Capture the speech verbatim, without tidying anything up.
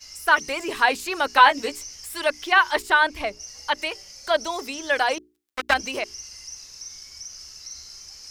ਸਾਡੇ ਰਿਹਾਇਸ਼ੀ ਮਕਾਨ ਵਿੱਚ ਸੁਰੱਖਿਆ ਅਸ਼ਾਂਤ ਹੈ ਅਤੇ ਕਦੋਂ ਵੀ ਲੜਾਈ ਹੋ ਜਾਂਦੀ ਹੈ।